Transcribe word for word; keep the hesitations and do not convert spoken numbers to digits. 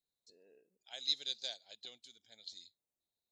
Uh, I leave it at that. I don't do the penalty.